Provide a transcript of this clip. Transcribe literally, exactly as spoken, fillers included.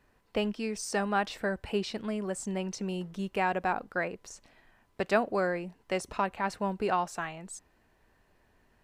Thank you so much for patiently listening to me geek out about grapes. But don't worry, this podcast won't be all science.